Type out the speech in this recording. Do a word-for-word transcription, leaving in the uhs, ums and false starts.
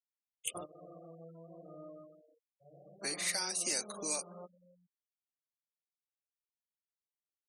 为沙蟹科